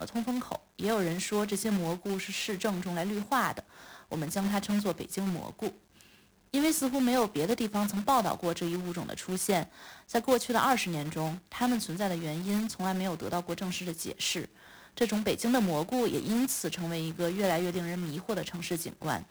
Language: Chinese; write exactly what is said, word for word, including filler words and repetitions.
通风口。也有人说这些蘑菇是市政用来绿化的，我们将它称作北京蘑菇。因为似乎没有别的地方曾报道过这一物种的出现，在过去的二十年中，它们存在的原因从来没有得到过正式的解释。这种北京的蘑菇也因此成为一个越来越令人迷惑的城市景观。